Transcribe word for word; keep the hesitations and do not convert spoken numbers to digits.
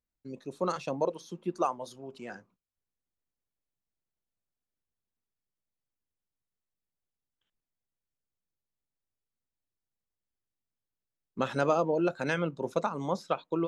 الميكروفون عشان برضو الصوت يطلع مظبوط يعني. ما احنا بقى بقول لك هنعمل بروفات على المسرح، كل